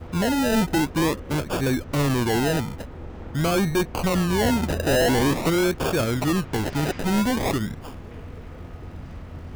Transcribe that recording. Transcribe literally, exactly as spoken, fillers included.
Many people actually only the end may become long followers for a change in social conditions.